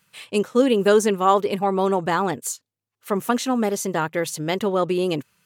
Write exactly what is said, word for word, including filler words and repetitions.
including those involved in hormonal balance. From functional medicine doctors to mental well-being and